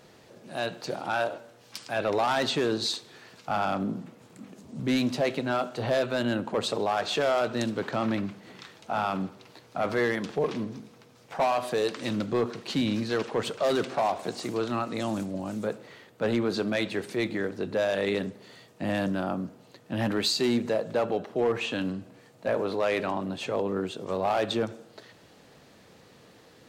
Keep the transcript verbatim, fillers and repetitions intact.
At, uh, at Elijah's um, being taken up to heaven, and of course Elisha then becoming um, a very important prophet in the book of Kings. There were, of course, other prophets. He was not the only one, but but he was a major figure of the day, and and um, and had received that double portion that was laid on the shoulders of Elijah.